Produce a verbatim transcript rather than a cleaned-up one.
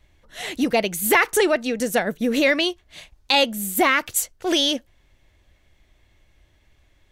You get exactly what you deserve, you hear me? Exactly.